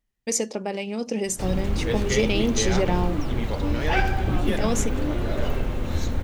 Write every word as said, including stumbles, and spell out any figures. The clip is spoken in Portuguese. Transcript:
Comecei a trabalhar em outro restaurante como gerente geral. Então, assim